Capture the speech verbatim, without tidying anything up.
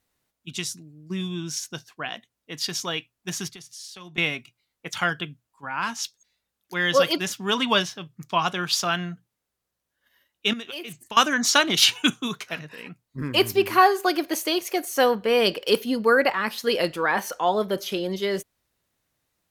you just lose the thread. It's just like, this is just so big, it's hard to grasp. Whereas well, like this really was a father-son, im- father and son issue kind of thing. It's because like if the stakes get so big, if you were to actually address all of the changes